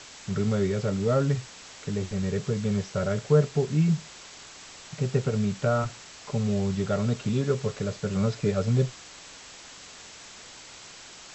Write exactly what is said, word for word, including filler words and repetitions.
un ritmo de vida saludable que le genere pues bienestar al cuerpo y que te permita como llegar a un equilibrio, porque las personas que hacen de